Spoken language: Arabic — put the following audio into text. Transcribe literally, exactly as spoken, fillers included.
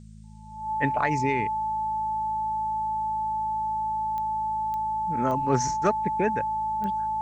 أنت عايز إيه؟ ما بالضبط كده.